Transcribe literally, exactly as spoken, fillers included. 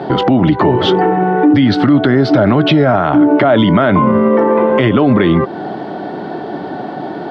Los públicos. Disfrute esta noche a Calimán, el hombre